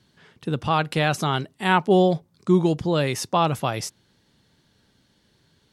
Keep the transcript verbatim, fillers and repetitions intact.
to the podcast on Apple, Google Play, Spotify,